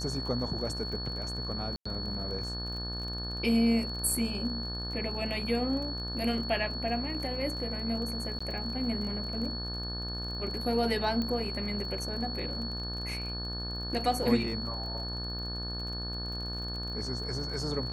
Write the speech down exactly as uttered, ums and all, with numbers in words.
sé si cuando jugaste te pegaste con alguien alguna vez. Eh, sí, pero bueno, yo, bueno, para, para mal tal vez, pero a mí me gusta hacer trampa en el Monopoly. Porque juego de banco y también de persona, pero la paso Oye, bien. no. Eso es, eso es, eso es romper